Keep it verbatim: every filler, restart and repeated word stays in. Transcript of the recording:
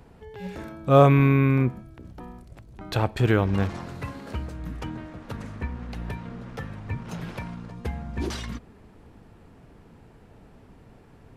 음... 다 필요 없네.